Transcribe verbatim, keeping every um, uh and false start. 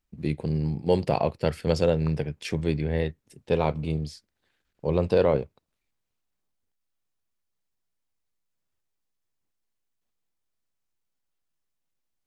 بيكون ممتع اكتر في مثلا إن انت تشوف فيديوهات، تلعب جيمز؟ ولا انت ايه رايك؟